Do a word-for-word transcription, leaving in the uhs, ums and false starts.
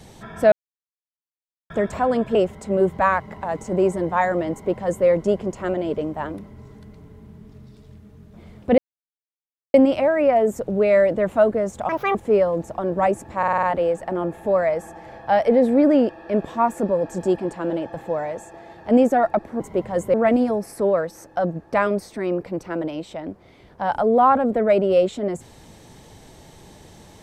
So they're telling people to move back uh, to these environments because they're decontaminating them. But in the areas where they're focused on fields, on rice paddies, and on forests, uh, it is really impossible to decontaminate the forests. And these are because they're a perennial source of downstream contamination. Uh, a lot of the radiation is